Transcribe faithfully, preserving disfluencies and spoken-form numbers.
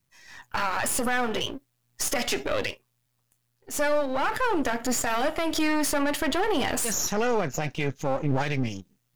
uh, surrounding statue building. So welcome, Doctor Salla. Thank you so much for joining us. Yes, hello, and thank you for inviting me.